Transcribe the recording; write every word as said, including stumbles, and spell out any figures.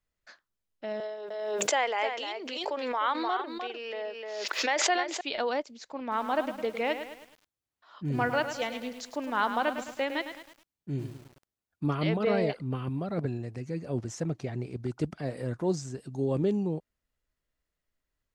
بتاع العجين بيكون معمر بال... مثلا في اوقات بتكون معمره بالدجاج، ومرات يعني بتكون معمره بالسمك. امم معمره ب... يع- معمره بالدجاج او بالسمك، يعني بتبقى الرز جوه منه